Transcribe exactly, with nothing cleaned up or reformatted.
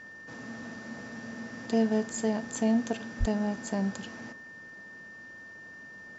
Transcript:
твц центр тв центр